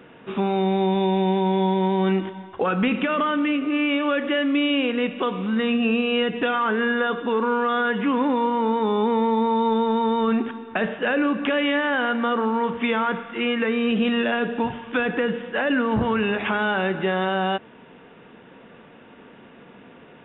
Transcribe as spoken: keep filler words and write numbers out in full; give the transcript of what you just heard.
وبكرمه وجميل فضله يتعلق الراجون. أسألك يا من رفعت إليه الأكف تسأله الحاجات